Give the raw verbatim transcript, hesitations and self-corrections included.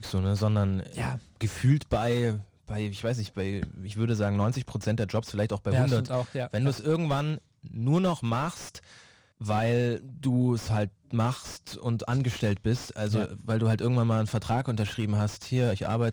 So, ne, sondern ja. gefühlt bei, bei, ich weiß nicht, bei, ich würde sagen neunzig Prozent der Jobs, vielleicht auch bei ja, hundert. Auch, ja. Wenn ja. du es irgendwann nur noch machst, weil du es halt machst und angestellt bist, also ja. weil du halt irgendwann mal einen Vertrag unterschrieben hast, hier, ich arbeite